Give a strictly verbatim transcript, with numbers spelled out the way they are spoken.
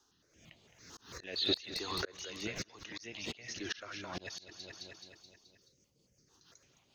La société rebaptisée produisait les caisses de chargement.